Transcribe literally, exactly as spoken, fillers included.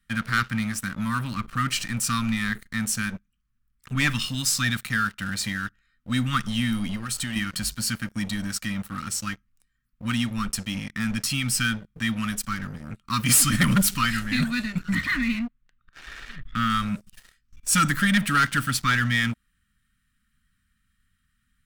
ended up happening is that Marvel approached Insomniac and said, we have a whole slate of characters here. We want you, your studio, to specifically do this game for us. Like, what do you want to be? And the team said they wanted Spider-Man. Obviously, they want Spider-Man. Who wouldn't? I mean... Um, so the creative director for Spider-Man